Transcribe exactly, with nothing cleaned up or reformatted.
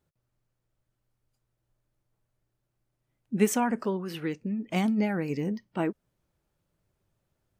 This article was written and narrated by